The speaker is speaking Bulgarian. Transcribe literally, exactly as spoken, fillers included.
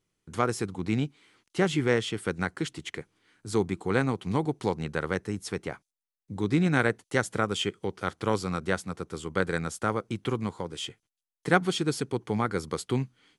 двадесет години тя живееше в една къщичка, заобиколена от много плодни дървета и цветя. Години наред тя страдаше от артроза на дясната тазобедрена става и трудно ходеше. Трябваше да се подпомага с бастун